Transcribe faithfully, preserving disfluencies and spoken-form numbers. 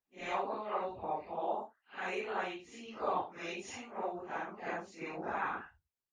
有個老婆婆喺荔枝角尾青澳等緊小巴。